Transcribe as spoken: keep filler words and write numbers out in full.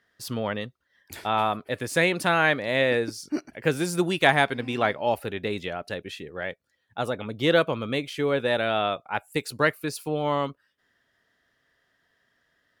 this morning. Um, at the same time as, because this is the week I happen to be like off of the day job type of shit, right? I was like, I'm gonna get up, I'm gonna make sure that uh I fix breakfast for him.